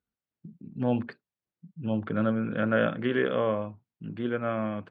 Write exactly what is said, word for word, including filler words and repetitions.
ممكن، ممكن أنا من أنا جيلي آه، جيلي أنا